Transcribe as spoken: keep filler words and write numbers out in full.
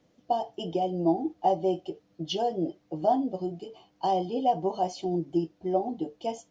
Il participa également avec John Vanbrugh à l'élaboration des plans de Castille.